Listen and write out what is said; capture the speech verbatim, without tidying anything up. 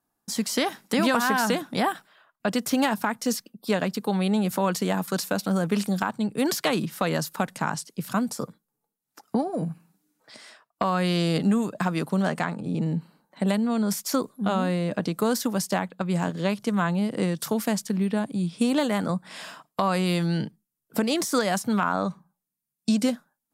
Succes. Det er jo, jo bare... succes. Ja. Og det tænker jeg faktisk giver rigtig god mening i forhold til, at jeg har fået et spørgsmål, der hedder, hvilken retning ønsker I for jeres podcast i fremtiden? Uh. Og øh, nu har vi jo kun været i gang i en halvanden måneds tid, mm. og, øh, og det er gået super stærkt, og vi har rigtig mange øh, trofaste lyttere i hele landet. Og øh, på den ene side er jeg sådan meget i det,